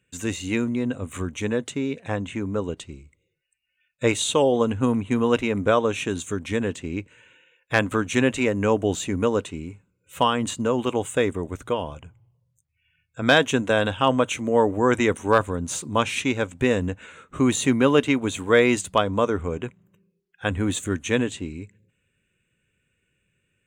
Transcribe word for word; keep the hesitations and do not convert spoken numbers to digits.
is this union of virginity and humility. A soul in whom humility embellishes virginity, and virginity ennobles humility, finds no little favor with God. Imagine then how much more worthy of reverence must she have been whose humility was raised by motherhood, and whose virginity